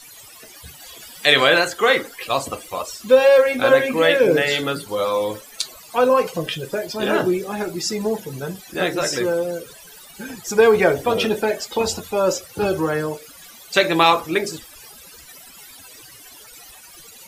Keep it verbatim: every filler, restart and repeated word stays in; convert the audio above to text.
Anyway, that's great. Clusterfuss. Very, very and a great good. name as well. I like function effects. I yeah. hope we I hope we see more from them. Yeah, exactly. Uh, so there we go. Function yeah. effects, Clusterfuss, Third Rail. Check them out. Links.